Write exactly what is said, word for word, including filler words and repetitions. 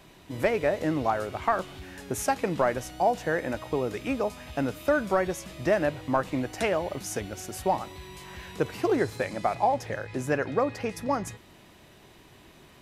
Vega in Lyra the Harp, the second brightest Altair in Aquila the Eagle, and the third brightest Deneb marking the tail of Cygnus the Swan. The peculiar thing about Altair is that it rotates once